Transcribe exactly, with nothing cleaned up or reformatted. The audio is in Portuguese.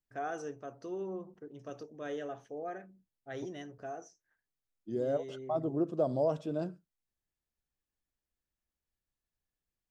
casa, empatou, empatou com o Bahia lá fora, aí, né, no caso. E é o E chamado grupo da morte, né?